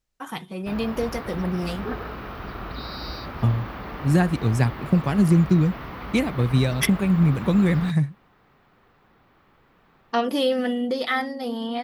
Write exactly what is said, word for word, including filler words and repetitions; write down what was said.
Có khoảng thời gian riêng tư cho tự mình này. Ờ, thực ra thì ở rạp cũng không quá là riêng tư ấy. Ý là bởi vì ờ, xung quanh mình vẫn có người mà. Ờ, thì mình đi ăn nè,